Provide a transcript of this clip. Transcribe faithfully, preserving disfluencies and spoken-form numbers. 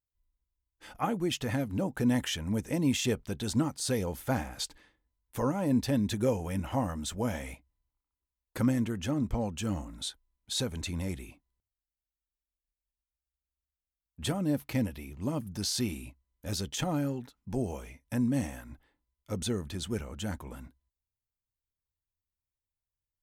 I wish to have no connection with any ship that does not sail fast, for I intend to go in harm's way. Commander John Paul Jones, seventeen eighty. John F. Kennedy loved the sea as a child, boy, and man, observed his widow Jacqueline.